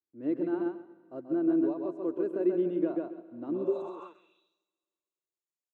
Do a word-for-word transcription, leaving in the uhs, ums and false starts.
ಮೇಘನಾ, ಅದನ್ನ ನಂಗೆ ವಾಪಸ್ ಕೊಟ್ರೆ ಸರಿ. ನೀನೀಗ ನಂದು